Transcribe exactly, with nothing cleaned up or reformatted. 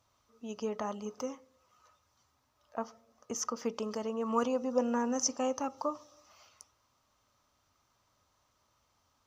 ये घेर डाल लेते हैं। अब इसको फिटिंग करेंगे। मोरी अभी बनाना सिखाया था आपको।